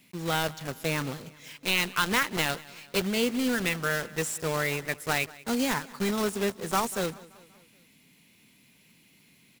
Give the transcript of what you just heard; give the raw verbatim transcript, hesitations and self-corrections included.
loved her family. And on that note, it made me remember this story that's like, oh yeah, Queen Elizabeth is also